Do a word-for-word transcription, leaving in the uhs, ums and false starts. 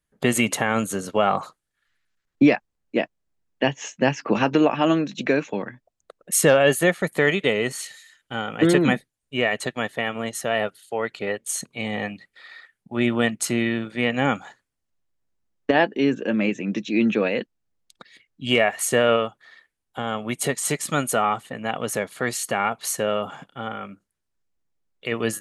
busy towns as well. Yeah, yeah. That's that's cool. How the lo- how long did you go for? So I was there for thirty days. Um, I took my, Mm, yeah, I took my family. So I have four kids and we went to Vietnam. that is amazing. Did you enjoy it? Yeah. So uh, we took six months off and that was our first stop. So um, it was